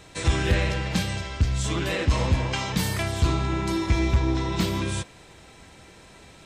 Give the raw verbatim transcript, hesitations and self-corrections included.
Sule, Sulemo.